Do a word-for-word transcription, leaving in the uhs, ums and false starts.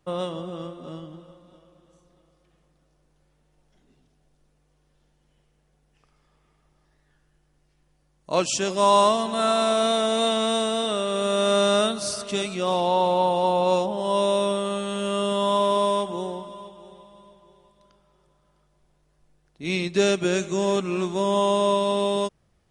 عاشقان است که یاب دیده به گلوان